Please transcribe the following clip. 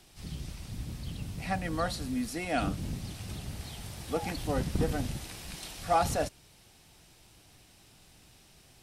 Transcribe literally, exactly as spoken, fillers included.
Henry Mercer's museum, looking for different processes.